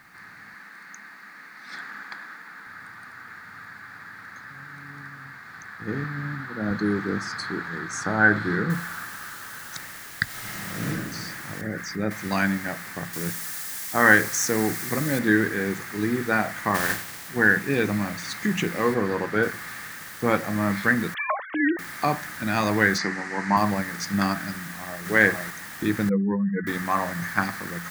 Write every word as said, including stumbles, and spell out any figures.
Okay, and we're going to do this to a side view. Alright, alright, so that's lining up properly. Alright, so what I'm going to do is leave that car where it is. I'm going to scooch it over a little bit, but I'm going to bring the up and out of the way so when we're modeling it's not in our way, even though we're only going to be modeling half of the car.